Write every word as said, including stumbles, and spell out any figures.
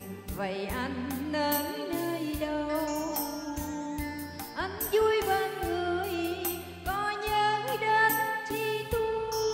Vậy anh ở nơi đâu? Anh vui bên người